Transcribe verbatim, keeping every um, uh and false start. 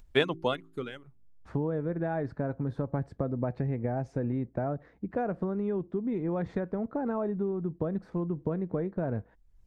vendo o Pânico, que eu lembro. Foi, é verdade, os caras começaram a participar do Bate-Arregaça ali e tal. E, cara, falando em YouTube, eu achei até um canal ali do, do Pânico, você falou do Pânico aí, cara.